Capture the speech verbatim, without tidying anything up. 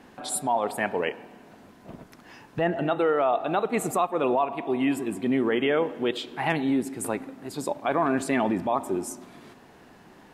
smaller sample rate. Then another, uh, another piece of software that a lot of people use is G N U Radio, which I haven't used because like, it's just, I don't understand all these boxes.